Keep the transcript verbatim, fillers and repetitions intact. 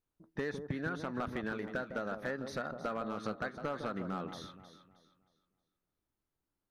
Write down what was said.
Té espines amb la finalitat de defensa davant els atacs dels animals.